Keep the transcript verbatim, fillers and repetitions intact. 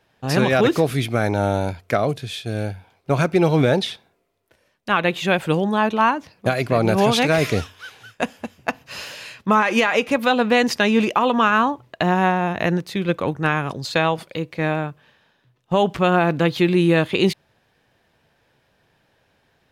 Helemaal uh, ja, goed. De koffie is bijna koud, dus uh, nog, heb je nog een wens? Nou, dat je zo even de honden uitlaat. Ja, ik wou net gaan strijken. Maar ja, ik heb wel een wens naar jullie allemaal. Uh, en natuurlijk ook naar onszelf. Ik uh, hoop uh, dat jullie uh, geïnspireerd